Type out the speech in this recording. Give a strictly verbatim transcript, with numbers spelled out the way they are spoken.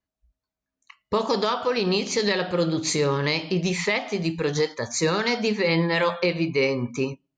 Poco dopo l'inizio della produzione, i difetti di progettazione divennero evidenti.